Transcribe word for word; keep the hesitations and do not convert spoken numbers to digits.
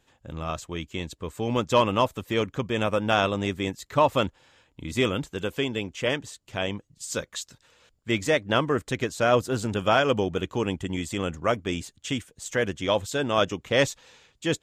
In last weekend's performance on and off the field could be another nail in the event's coffin. New Zealand, the defending champs, came sixth. The exact number of ticket sales isn't available, but according to New Zealand Rugby's Chief Strategy Officer Nigel Cass, just